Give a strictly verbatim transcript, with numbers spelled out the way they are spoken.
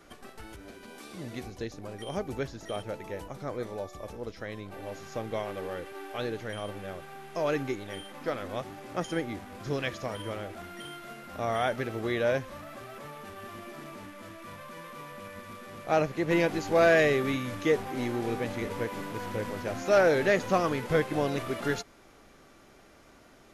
Get this decent money. I hope we best this guy throughout the game. I can't believe I lost after all the training and lost some guy on the road. I need to train harder from now on. Oh, I didn't get your name. Jono, huh? Nice to meet you. Until next time, Jono. Alright, bit of a weirdo. Alright, if we keep heading up this way, we get we will eventually get the Pokemon, this Pokemon's house. So, next time in Pokemon Liquid Crystal.